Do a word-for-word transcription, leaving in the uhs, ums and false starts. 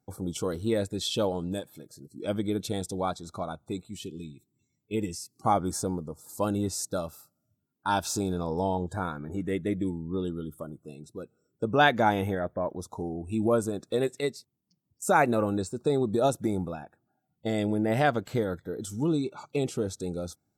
from Detroit. He has this show on Netflix, and if you ever get a chance to watch it, it's called I Think You Should Leave. It is probably some of the funniest stuff I've seen in a long time, and he they they do really really funny things. But the black guy in here I thought was cool. He wasn't, and it's it's side note on this. The thing would be us being black, and when they have a character, it's really interesting us